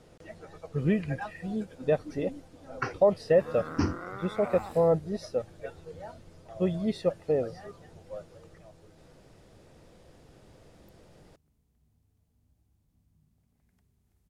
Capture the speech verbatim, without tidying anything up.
Rue du Puy Berthet, trente-sept, deux cent quatre-vingt-dix Treuilly-sur-Claise.